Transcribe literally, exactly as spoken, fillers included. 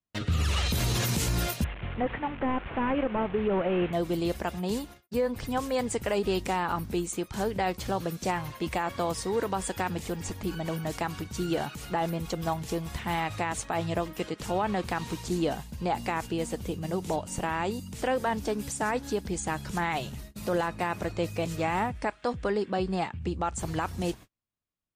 នៅក្នុងការផ្សាយរបស់ វី អូ เอ នៅវេលាព្រឹកនេះយើងខ្ញុំមានសេចក្តីរាយការណ៍អំពីសៀវភៅដែលឆ្លុះបញ្ចាំងពីការតស៊ូរបស់សកម្មជនសិទ្ធិមនុស្សនៅកម្ពុជាដែលមានចំណងជើងថាការស្វែងរកយុត្តិធម៌នៅកម្ពុជាអ្នកការពារសិទ្ធិមនុស្សបកស្រាយត្រូវបានចេញផ្សាយជាភាសាខ្មែរតុលាការប្រទេសកេនយ៉ាកាត់ទោសប៉ូលីសបីនាក់ពីបទសម្លាប់មេ